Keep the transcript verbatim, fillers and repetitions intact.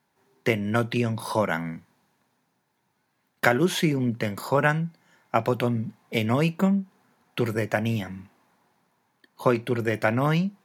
ten notion horan. Calusium ten horan apoton enoikon turdetaniam. Hoi turdetanoi